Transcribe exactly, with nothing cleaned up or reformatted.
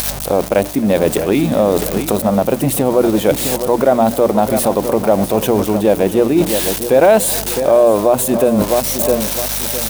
predtým nevedeli. To znamená, predtým ste hovorili, že programátor napísal do programu to, čo už ľudia vedeli. Teraz vlastne ten, vlastne ten